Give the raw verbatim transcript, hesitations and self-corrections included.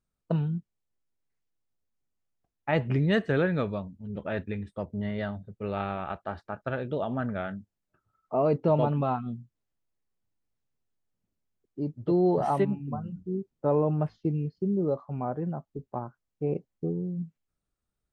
Tem. Idlingnya jalan nggak bang? Untuk idling stopnya yang sebelah atas starter itu aman kan? Oh, itu aman, Stop Bang. Itu untuk mesin aman gimana? sih. Kalau mesin-mesin juga kemarin aku pakai tuh